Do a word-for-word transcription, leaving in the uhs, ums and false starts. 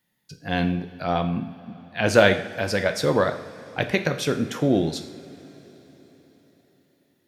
And um, as I as I got sober, I, I picked up certain tools